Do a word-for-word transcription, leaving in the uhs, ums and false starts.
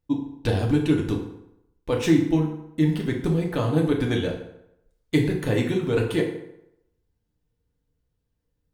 Tablet എടുത്തു, പക്ഷെ ഇപ്പോൾ എനിക്ക് വ്യക്തമായി കാണാൻ പറ്റുന്നില്ല. എന്റെ കൈകൾ വിറയ്ക്കാ.